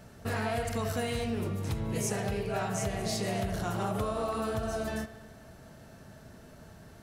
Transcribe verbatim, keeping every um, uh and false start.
את כוחנו לסביב ברזל של חרבות